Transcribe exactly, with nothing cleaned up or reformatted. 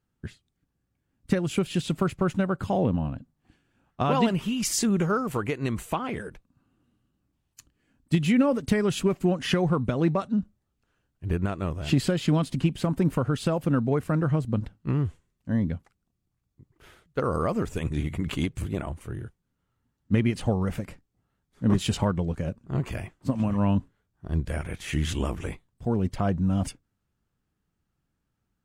Taylor Swift's just the first person to ever call him on it. Uh, well, did, and he sued her for getting him fired. Did you know that Taylor Swift won't show her belly button? I did not know that. She says she wants to keep something for herself and her boyfriend or husband. Mm. There you go. There are other things you can keep, you know, for your... Maybe it's horrific. Maybe it's just hard to look at. Okay. Something went wrong. I doubt it. She's lovely. Poorly tied knot.